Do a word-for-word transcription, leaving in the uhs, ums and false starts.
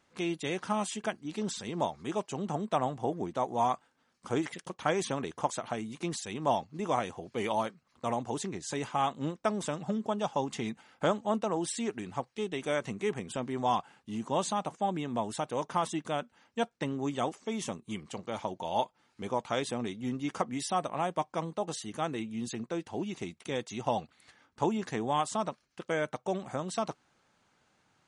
記者卡舒吉已經死亡。美國總統特朗普回答話，佢睇起上嚟確實係已經死亡，呢個係好悲哀。特朗普星期四下午登上空軍一號前，響安德魯斯聯合基地嘅停機坪上邊話，如果沙特方面謀殺咗卡舒吉，一定會有非常嚴重嘅後果。美國睇起上嚟願意給予沙特阿拉伯更多嘅時間嚟完成對土耳其嘅指控。土耳其話沙特嘅特工響沙特